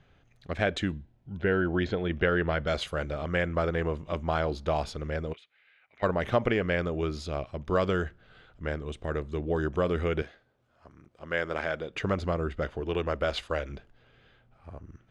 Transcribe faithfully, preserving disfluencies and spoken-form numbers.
I've had to very recently bury my best friend, a man by the name of, of Miles Dawson, a man that was a part of my company, a man that was uh, a brother, a man that was part of the Warrior Brotherhood, um, a man that I had a tremendous amount of respect for, literally my best friend. Um,